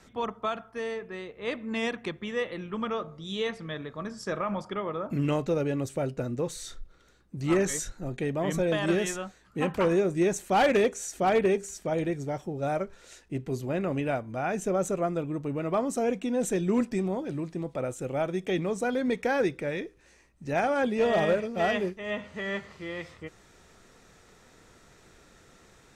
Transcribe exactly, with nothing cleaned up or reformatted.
por parte de Ebner, que pide el número diez, Mele. Con ese cerramos, creo, ¿verdad? No, todavía nos faltan dos. diez, ok, okay, vamos Bien a ver perdido. diez. Bien perdidos, diez. Firex, Firex, Firex va a jugar. Y pues bueno, mira, va y se va cerrando el grupo. Y bueno, vamos a ver quién es el último, el último para cerrar, Dica. Y no sale Mecádica, ¿eh? Ya valió, a ver, dale.